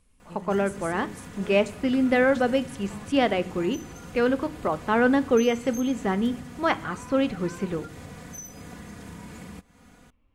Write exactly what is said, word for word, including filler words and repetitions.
সকলৰ পৰা গেছ চিলিণ্ডাৰৰ বাবে কিস্তি আদায় কৰি তেওঁলোকক প্ৰতাৰণা কৰি আছে বুলি জানি মই আচৰিত হৈছিলোঁ।